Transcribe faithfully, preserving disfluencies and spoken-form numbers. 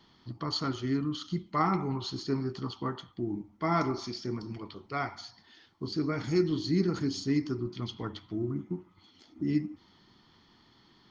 de passageiros que pagam no sistema de transporte público para o sistema de mototáxi, você vai reduzir a receita do transporte público e